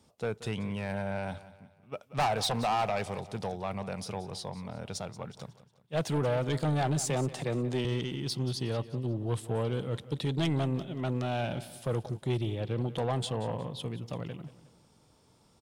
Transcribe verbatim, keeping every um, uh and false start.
at ting være som det er da i forhold til dollaren og dens rolle som reservevaluta. Jeg tror det. Vi kan gjerne se en trend i, som du sier, at noe får økt betydning, men, men for å konkurrere mot dollaren så, så vil det ta veldig langt.